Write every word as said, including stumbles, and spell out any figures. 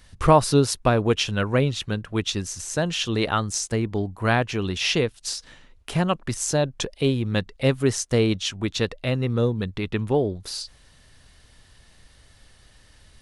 process by which an arrangement which is essentially unstable gradually shifts cannot be said to aim at every stage which at any moment it involves.